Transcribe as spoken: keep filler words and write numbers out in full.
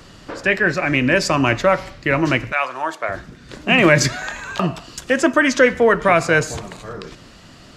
Stickers, I mean, this on my truck, dude, I'm gonna make a thousand horsepower. Anyways, it's a pretty straightforward process.